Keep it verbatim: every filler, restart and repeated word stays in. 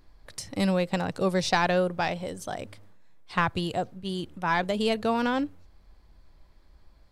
in a way, kind of like overshadowed by his like happy, upbeat vibe that he had going on.